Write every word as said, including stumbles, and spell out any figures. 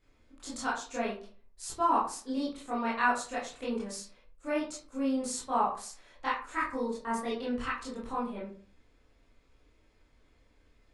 to touch Drake. Sparks leaped from my outstretched fingers, great green sparks that crackled as they impacted upon him.